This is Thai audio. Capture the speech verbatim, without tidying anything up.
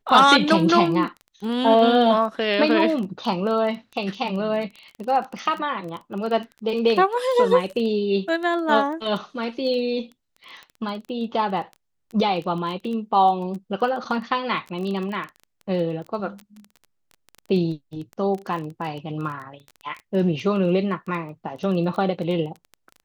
ขอติดแข็งๆอ่ะเออไม่นุ่มแข็งเลยแข็งๆเลยแล้วก็แบบคาบมาอย่างเงี้ยแล้วมันก็จะเด้งๆส่วนไม้ตีน่ารักเออไม้ตีไม้ตีจะแบบใหญ่กว่าไม้ปิงปอง แล้วก็ค่อนข้างหนักนะมีน้ำหนัก เออ แล้วก็แบบตีโต้กันไปกันมาอะไรอย่างเงี้ยเออมีช่วงนึงเล่นหนักมากแต่ช่วงนี้ไม่ค่อยได้ไปเล่นแล้ว